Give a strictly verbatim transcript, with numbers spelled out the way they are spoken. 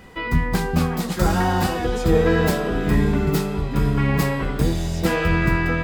Try to tell